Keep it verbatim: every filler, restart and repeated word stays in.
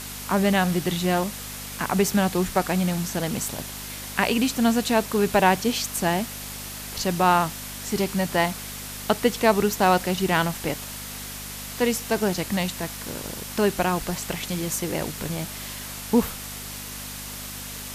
aby nám vydržel a aby jsme na to už pak ani nemuseli myslet. A i když to na začátku vypadá těžce, třeba si řeknete, od teďka budu vstávat každý ráno v pět. To, když si to takhle řekneš, tak to vypadá úplně strašně děsivě, úplně uf.